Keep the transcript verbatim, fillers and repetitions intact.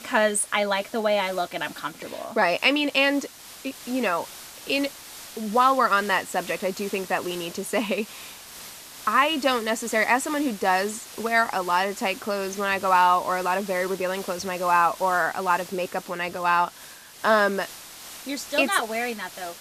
because I like the way I look and I'm comfortable. Right. I mean, and, you know, in while we're on that subject, I do think that we need to say, I don't necessarily, as someone who does wear a lot of tight clothes when I go out, or a lot of very revealing clothes when I go out, or a lot of makeup when I go out, um... You're still not wearing that, though.